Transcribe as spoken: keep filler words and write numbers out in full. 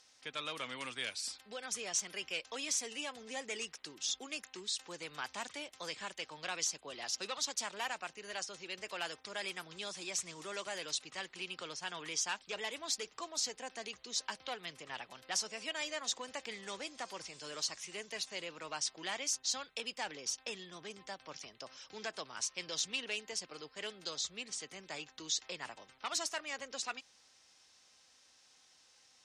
¿Qué tal, Laura? Muy buenos días. Buenos días, Enrique. Hoy es el Día Mundial del Ictus. Un ictus puede matarte o dejarte con graves secuelas. Hoy vamos a charlar a partir de las doce y veinte con la doctora Elena Muñoz. Ella es neuróloga del Hospital Clínico Lozano Blesa y hablaremos de cómo se trata el ictus actualmente en Aragón. La Asociación AIDA nos cuenta que el noventa por ciento de los accidentes cerebrovasculares son evitables. El noventa por ciento. Un dato más. En dos mil veinte se produjeron dos mil setenta ictus en Aragón. Vamos a estar muy atentos también